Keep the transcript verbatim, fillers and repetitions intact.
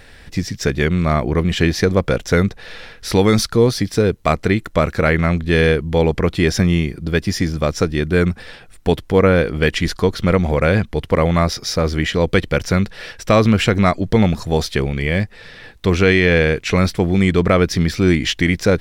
dvetisícsedem na úrovni šesťdesiatdva percent. Slovensko síce patrí k pár krajinám, kde bolo proti jeseni dvetisícdvadsaťjeden v podpore väčší skok smerom hore. Podpora u nás sa zvýšila o päť percent. Stále sme však na úplnom chvoste únie. To, že je členstvo v únii dobrá vec, si mysleli štyridsať